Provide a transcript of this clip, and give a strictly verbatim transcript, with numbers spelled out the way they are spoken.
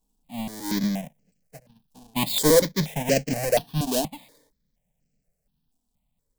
Eh, de suerte sería primera fila.